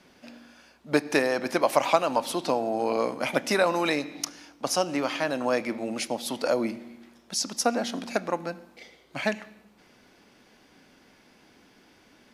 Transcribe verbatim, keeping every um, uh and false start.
بت بتبقى فرحانه مبسوطه. واحنا كتير قوي نقول ايه، بصلي واحيانا واجب ومش مبسوط قوي، بس بتصلي عشان بتحب ربنا، ما حلو.